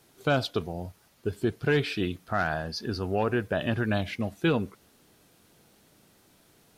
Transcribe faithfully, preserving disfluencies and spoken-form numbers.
Festival, the Fipresci Prize is awarded by international film critics.